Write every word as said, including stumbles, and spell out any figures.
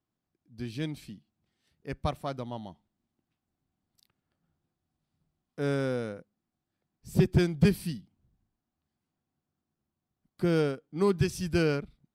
de jeunes filles et parfois de mamans. Euh, c'est un défi que nos décideurs